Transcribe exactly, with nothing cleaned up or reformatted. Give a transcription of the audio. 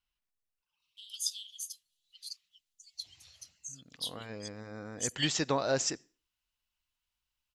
Ouais, euh, et plus c'est dans, ah, c'est